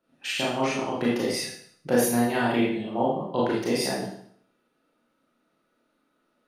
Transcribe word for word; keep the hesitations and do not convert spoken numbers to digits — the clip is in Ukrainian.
що можна обійтися, без знання рідної мови обійтися не